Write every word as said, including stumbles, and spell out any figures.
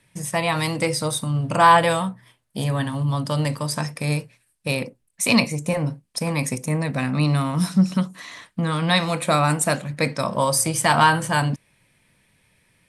necesariamente sos un raro y bueno, un montón de cosas que eh, siguen existiendo, siguen existiendo y para mí no, no, no, no hay mucho avance al respecto, o si se avanza